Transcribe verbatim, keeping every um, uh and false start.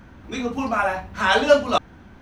นี่คุณพูดมาอะไรหาเรื่องกูเหรอ